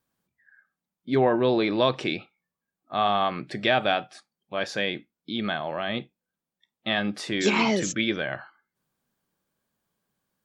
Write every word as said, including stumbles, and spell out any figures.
you're really lucky um, to get that, let's say, email, right? And to yes. to be there.